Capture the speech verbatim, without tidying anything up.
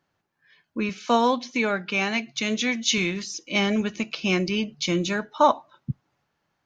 We fold the organic ginger juice in with the candied ginger pulp.